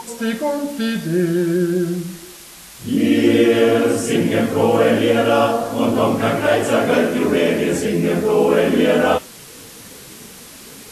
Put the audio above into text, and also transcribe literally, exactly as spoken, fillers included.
Stig und Fidel. Wir singen frohe Lieder und um kein Kreuz ergönnt, wir singen frohe Lieder.